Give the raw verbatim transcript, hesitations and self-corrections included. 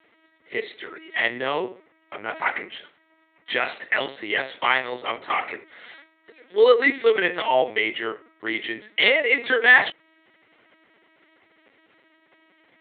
history. And no, I'm not talking just L C S finals. I'm talking, we'll at least limit it to all major regions and international.